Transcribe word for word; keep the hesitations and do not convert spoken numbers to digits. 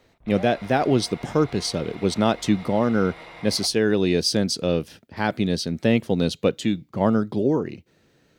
you know, that that was the purpose of it, was not to garner necessarily a sense of happiness and thankfulness, but to garner glory.